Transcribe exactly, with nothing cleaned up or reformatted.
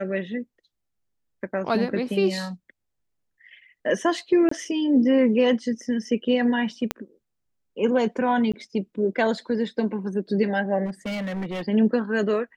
Dá bué jeito. Por acaso Olha, nunca bem fixe. tinha. Ah, Sabes que eu assim de gadgets, não sei o quê, é mais tipo eletrónicos, tipo aquelas coisas que estão para fazer tudo e mais alguma cena. Imagina, tenho um carregador